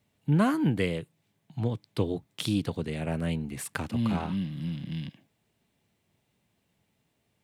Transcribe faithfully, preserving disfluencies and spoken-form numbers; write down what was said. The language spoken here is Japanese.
なんでもっと大きいとこでやらないんですかとか、うんうんうんうん、